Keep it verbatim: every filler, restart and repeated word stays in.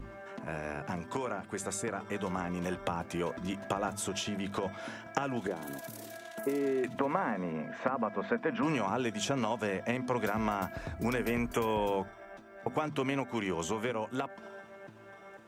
eh, ancora questa sera e domani nel patio di Palazzo Civico a Lugano. E domani, sabato sette giugno alle diciannove, è in programma un evento quantomeno curioso, ovvero la